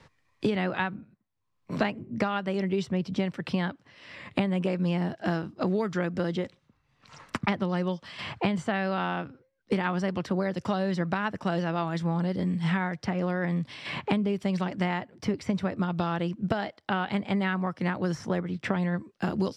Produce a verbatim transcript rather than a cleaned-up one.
you know, I thank God they introduced me to Jennifer Kemp, and they gave me a, a, a wardrobe budget at the label. And so, uh, you know, I was able to wear the clothes or buy the clothes I've always wanted and hire a tailor and, and do things like that to accentuate my body. But, uh, and, and now I'm working out with a celebrity trainer, uh, Wilt